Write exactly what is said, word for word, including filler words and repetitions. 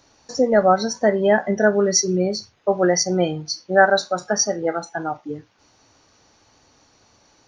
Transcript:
La qüestió llavors estaria entre voler ser més o voler ser menys, i la resposta seria bastant òbvia.